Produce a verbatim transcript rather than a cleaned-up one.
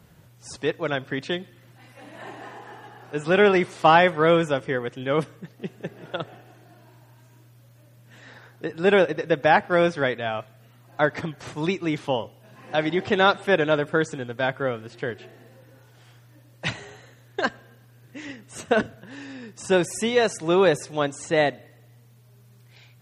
Spit when I'm preaching? There's literally five rows up here with no... no. It, literally, the, the back rows right now are completely full. I mean, you cannot fit another person in the back row of this church. so, so C S Lewis once said,